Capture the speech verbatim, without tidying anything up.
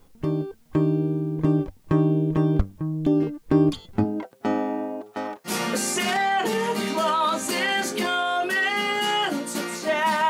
Santa Claus is coming to town.